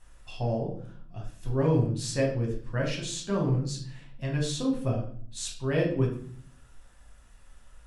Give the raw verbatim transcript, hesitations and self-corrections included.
Hall, a throne set with precious stones, and a sofa spread with